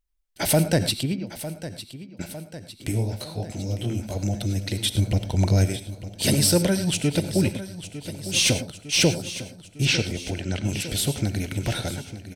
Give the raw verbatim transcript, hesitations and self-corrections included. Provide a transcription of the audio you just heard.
А фонтанчики видел? А фонтанчики видел? А фонтанчики. Биолог хлопнул ладонью по обмотанной клетчатым платком голове. Я не сообразил, что это пули. Щелк, щелк. Еще две пули нырнули в песок на гребне бархана.